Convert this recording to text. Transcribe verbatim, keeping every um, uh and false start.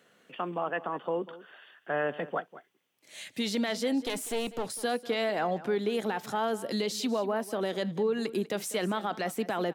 Alexandre Barrette, entre autres. Euh, fait que ouais. Puis j'imagine que c'est pour ça qu'on peut lire la phrase « Le Chihuahua sur le Red Bull est officiellement remplacé par le